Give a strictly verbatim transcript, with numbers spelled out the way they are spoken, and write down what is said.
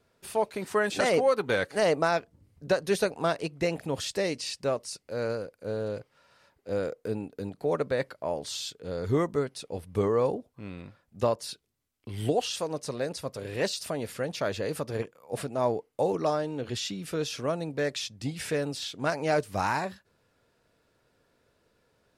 fucking franchise nee, quarterback. Nee, maar, da, dus dat, maar ik denk nog steeds dat uh, uh, uh, een, een quarterback als uh, Herbert of Burrow... Hmm. dat los van het talent wat de rest van je franchise heeft... Wat er, of het nou O-line, receivers, running backs, defense... maakt niet uit waar...